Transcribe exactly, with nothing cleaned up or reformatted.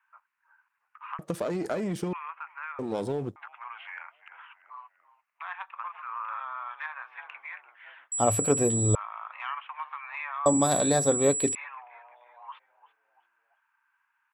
حتى في اي اي شغل معظمه بت... على فكرة ال... ما ليها سلبيات كتير.